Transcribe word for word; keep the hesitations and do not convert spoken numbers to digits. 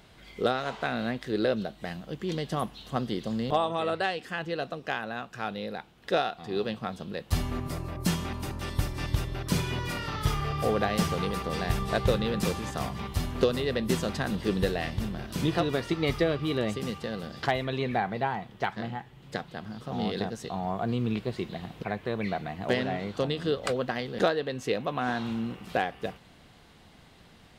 แล้วตั้งแต่นั้นคือเริ่มดัดแปลงเอ้ยพี่ไม่ชอบความถี่ตรงนี้พอพอเราได้ค่าที่เราต้องการแล้วคราวนี้แหละก็ถือเป็นความสำเร็จโอเวอร์ไดร์ตัวนี้เป็นตัวแรกและตัวนี้เป็นตัวที่สองตัวนี้จะเป็น distortion คือมันจะแรงขึ้นมานี่คือแบบซิกเนเจอร์พี่เลยซิกเนเจอร์เลยใครมาเรียนแบบไม่ได้จับไหมฮะจับจับฮะเขามีลิขสิทธิ์อ๋ออันนี้มีลิขสิทธิ์นะฮะคาแรคเตอร์เป็นแบบไหนฮะเป็นตัวนี้คือโอเวอร์ไดร์เลยก็จะเป็นเสียงประมาณแตกจาก